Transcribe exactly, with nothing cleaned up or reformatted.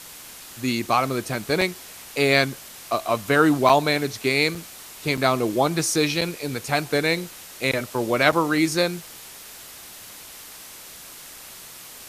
the bottom of the tenth inning, and a, a very well-managed game came down to one decision in the tenth inning, and for whatever reason,